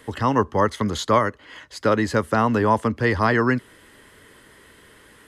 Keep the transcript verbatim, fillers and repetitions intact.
counterparts from the start. Studies have found they often pay higher interest